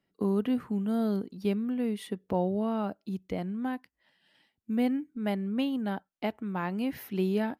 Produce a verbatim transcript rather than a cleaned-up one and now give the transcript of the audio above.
otte hundrede hjemløse borgere i Danmark, men man mener, at mange flere